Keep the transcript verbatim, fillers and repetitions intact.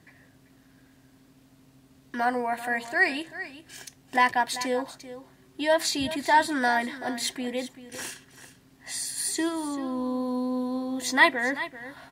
Modern Warfare three, Black Ops two, U F C two thousand nine Undisputed, Su Sniper,